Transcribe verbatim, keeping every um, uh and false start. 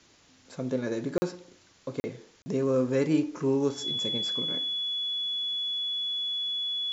something like that because okay they were very close in secondary school right